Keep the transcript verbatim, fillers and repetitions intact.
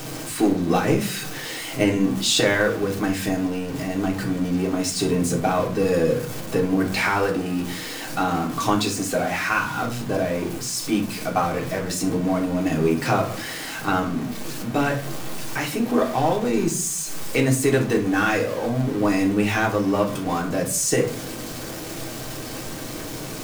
full life and share with my family and my community and my students about the, the mortality um, consciousness that I have, that I speak about it every single morning when I wake up. Um, but I think we're always in a state of denial when we have a loved one that's sick